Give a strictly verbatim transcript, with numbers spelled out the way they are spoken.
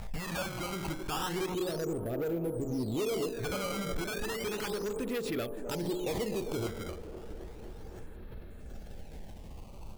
আমাদের বাজারের মধ্যে দিয়ে নিয়ে গেলে কেনাকাটা করতে চেয়েছিলাম, আমি খুব অসন্তুষ্ট হচ্ছিলাম।